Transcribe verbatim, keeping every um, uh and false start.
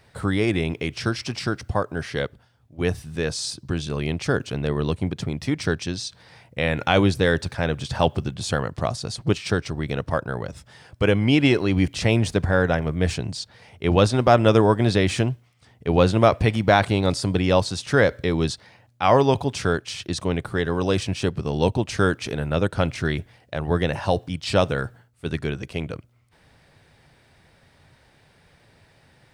creating a church-to-church partnership with this Brazilian church. And they were looking between two churches, and I was there to kind of just help with the discernment process. Which church are we going to partner with? But immediately, we've changed the paradigm of missions. It wasn't about another organization. It wasn't about piggybacking on somebody else's trip. It was our local church is going to create a relationship with a local church in another country, and we're going to help each other for the good of the kingdom.